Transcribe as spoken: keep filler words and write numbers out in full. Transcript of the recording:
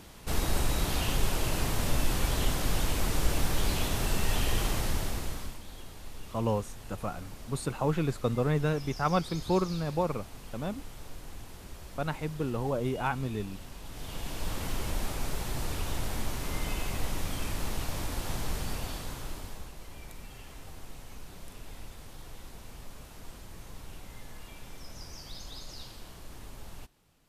خلاص اتفقنا. بص الحواوشي الاسكندراني ده بيتعمل في الفرن بره، تمام؟ فانا احب اللي هو ايه اعمل ال...